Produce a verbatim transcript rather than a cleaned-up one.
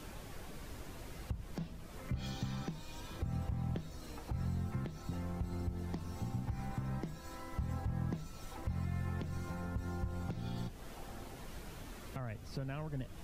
All right, so now we're going to